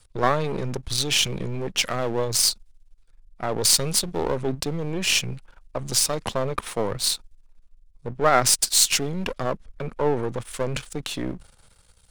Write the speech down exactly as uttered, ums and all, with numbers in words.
lying in the position in which I was, I was sensible of a diminution of the cyclonic force. The blast streamed up and over the front of the cube.